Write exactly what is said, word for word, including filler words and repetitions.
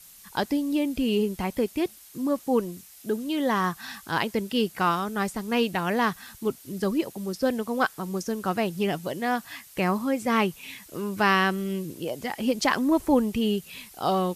À, tuy nhiên thì hình thái thời tiết mưa phùn đúng như là à, anh Tuấn Kỳ có nói sáng nay, đó là một dấu hiệu của mùa xuân đúng không ạ? Và mùa xuân có vẻ như là vẫn uh, kéo hơi dài. Và um, hiện, hiện trạng mưa phùn thì uh,